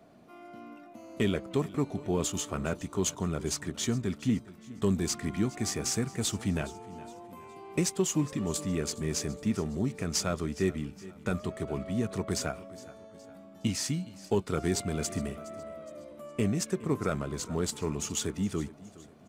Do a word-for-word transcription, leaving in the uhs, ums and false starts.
El actor preocupó a sus fanáticos con la descripción del clip, donde escribió que se acerca su final. Estos últimos días me he sentido muy cansado y débil, tanto que volví a tropezar. Y sí, otra vez me lastimé. En este programa les muestro lo sucedido y